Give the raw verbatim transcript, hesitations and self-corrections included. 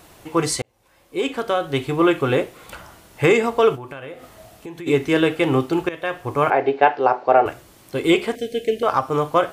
কৰিছে। এই ক্ষেত্ৰত দেখিবলৈ গ'লে সেইসকল ভোটাৰে কিন্তু এতিয়ালৈকে নতুনকৈ এটা ভোটাৰ আইডি কাৰ্ড লাভ কৰা নাই। তো এই ক্ষেত্ৰতে কিন্তু আপোনালোকৰ